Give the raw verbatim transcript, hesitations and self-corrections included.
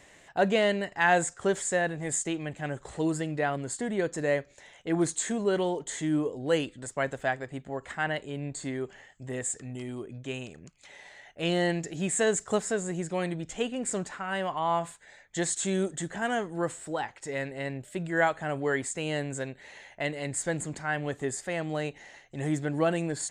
Again, as Cliff said in his statement kind of closing down the studio today, it was too little too late, despite the fact that people were kind of into this new game. And he says, Cliff says that he's going to be taking some time off just to to kind of reflect and and figure out kind of where he stands and and and spend some time with his family. You know, he's been running the